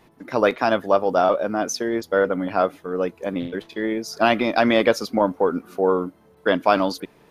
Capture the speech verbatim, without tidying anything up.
like kind of leveled out in that series better than we have for like any other series. And I, I mean, I guess it's more important for Grand Finals because